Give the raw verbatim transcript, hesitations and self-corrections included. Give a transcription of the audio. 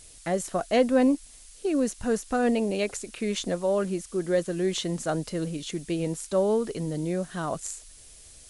As for Edwin, he was postponing the execution of all his good resolutions until he should be installed in the new house.